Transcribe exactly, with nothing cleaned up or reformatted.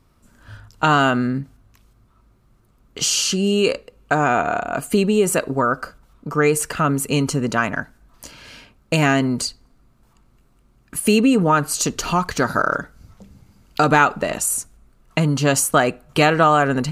Um, she, uh, Phoebe is at work. Grace comes into the diner and Phoebe wants to talk to her about this and just like get it all out on the